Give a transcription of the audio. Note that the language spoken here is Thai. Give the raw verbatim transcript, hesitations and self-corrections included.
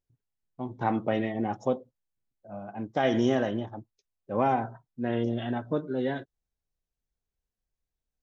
ต้องทำไปในอนาคตเอ่ออันใกล้นี้อะไรเงี้ยครับแต่ว่าในอนาคตระยะ